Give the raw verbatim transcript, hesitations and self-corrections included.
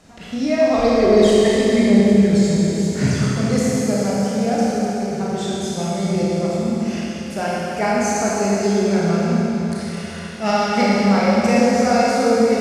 Hier heute wir sprechen über Minus. Und das ist der Matthias, den habe ich schon zweimal hier getroffen. Das ist ein ganz patenter junger Mann. Äh, meinte, also